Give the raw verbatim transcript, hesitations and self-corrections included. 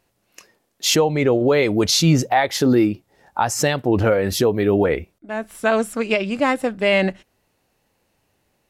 show me the way, which she's actually, I sampled her and showed me the way. That's so sweet. Yeah, you guys have been